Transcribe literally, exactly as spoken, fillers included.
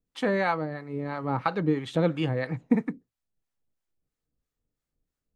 مش هي يعني ما حد بيشتغل بيها يعني.